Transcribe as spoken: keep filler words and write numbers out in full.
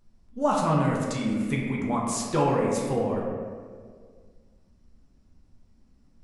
What on earth do you think we'd want stories for?